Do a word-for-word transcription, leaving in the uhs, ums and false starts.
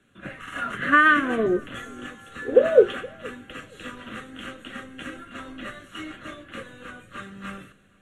How? Ooh.